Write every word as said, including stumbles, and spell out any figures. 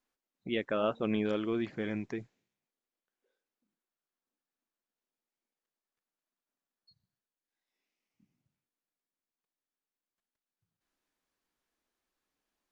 y a cada sonido algo diferente.